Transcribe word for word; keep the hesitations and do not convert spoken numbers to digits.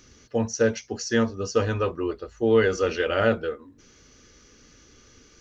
vírgula sete por cento da sua renda bruta. Foi exagerada?